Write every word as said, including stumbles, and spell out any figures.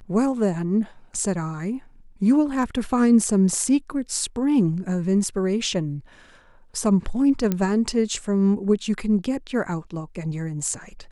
"Well then," said I, "you will have to find some secret spring of inspiration, some point of vantage from which you can get your outlook and your insight.